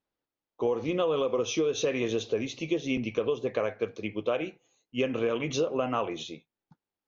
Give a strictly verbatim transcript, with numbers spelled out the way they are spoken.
Coordina l'elaboració de sèries estadístiques i indicadors de caràcter tributari i en realitza l'anàlisi.